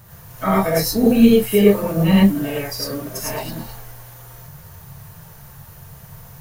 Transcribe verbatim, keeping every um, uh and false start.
auch als U B I vier Komponenten Reaktion bezeichnet.